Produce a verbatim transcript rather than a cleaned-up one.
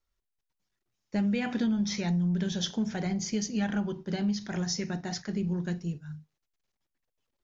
També ha pronunciat nombroses conferències i ha rebut premis per la seva tasca divulgativa.